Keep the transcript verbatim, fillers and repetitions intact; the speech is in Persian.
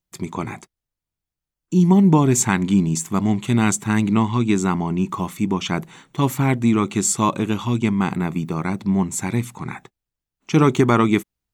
می کند. ایمان بار سنگینی است و ممکن است تنگناهای زمانی کافی باشد تا فردی را که سائقه‌های معنوی دارد منصرف کند. چرا که برای